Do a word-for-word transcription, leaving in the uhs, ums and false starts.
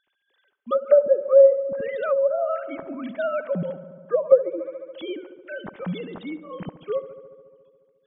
Más tarde fue reelaborada y publicada como Property Kit Community Monster.